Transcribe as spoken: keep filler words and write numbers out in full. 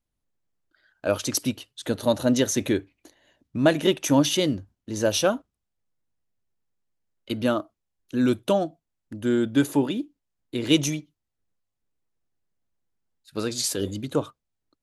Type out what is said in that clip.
Alors je t'explique. Ce que tu es en train de dire, c'est que malgré que tu enchaînes les achats, eh bien, le temps de d'euphorie est réduit. C'est pour ça que je dis que c'est rédhibitoire.